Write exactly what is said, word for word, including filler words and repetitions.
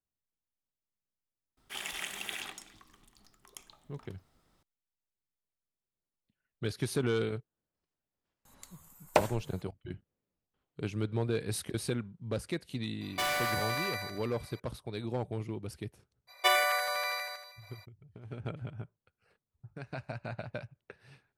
Ok. Mais est-ce que c'est le... Pardon, je t'ai interrompu. Euh, Je me demandais, est-ce que c'est le basket qui les fait grandir ou alors c'est parce qu'on est grand qu'on joue au basket?